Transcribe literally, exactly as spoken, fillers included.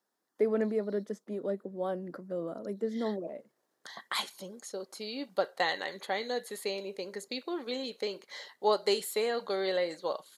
they wouldn't be able to just beat, like, one gorilla. Like, there's no way. I think so too, but then I'm trying not to say anything because people really think, well, they say a gorilla is what,